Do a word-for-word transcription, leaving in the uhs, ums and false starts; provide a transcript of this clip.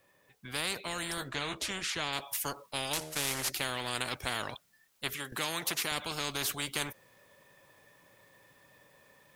They are your go-to shop for all things Carolina apparel. If you're going to Chapel Hill this weekend